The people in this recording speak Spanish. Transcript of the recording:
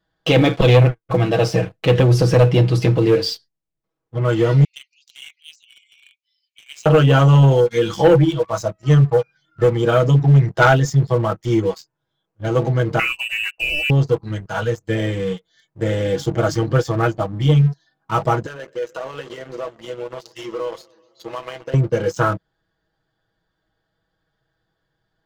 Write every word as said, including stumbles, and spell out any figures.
¿Qué me podrías recomendar hacer? ¿Qué te gusta hacer a ti en tus tiempos libres? Bueno, yo he desarrollado el hobby o pasatiempo de mirar documentales informativos, mirar documentales, documentales de, de superación personal también, aparte de que he estado leyendo también unos libros sumamente interesantes.